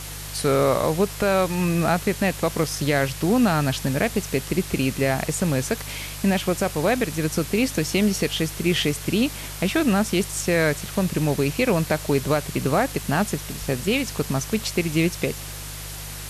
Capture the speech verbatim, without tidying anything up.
Вот э, ответ на этот вопрос я жду на наш номера пять пять три три для смс-ок и наш WhatsApp и Viber девятьсот три сто семьдесят шестьдесят три шестьдесят три. А еще у нас есть телефон прямого эфира, он такой два три два пятнадцать пятьдесят девять, код Москвы четыреста девяносто пять.